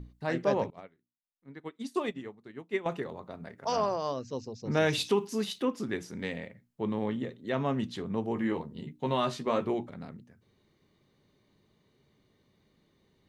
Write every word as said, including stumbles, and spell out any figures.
タイパワーがある。で、これ急いで読むと余計わけがわかんないから。ああ、そうそうそうそう。だから一つ一つですね、このや山道を登るように、この足場はどうかなみたいな。